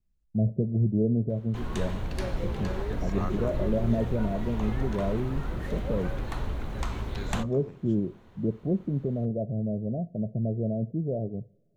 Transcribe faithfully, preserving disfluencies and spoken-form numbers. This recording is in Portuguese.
mas que a gordura nos órgãos internos. Assim, a gordura ela é armazenada em alguns lugares estratégicos. Você, depois que não tem mais lugar para armazenar, começa a armazenar entre os órgãos.